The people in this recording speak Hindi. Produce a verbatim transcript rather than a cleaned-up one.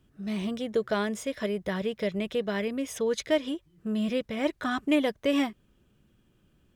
महंगी दुकान से खरीदारी करने के बारे में सोच कर ही मेरे पैर कांपने लगते हैं।